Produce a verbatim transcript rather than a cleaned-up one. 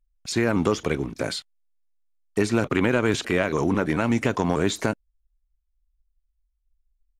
Sean dos preguntas. ¿Es la primera vez que hago una dinámica como esta?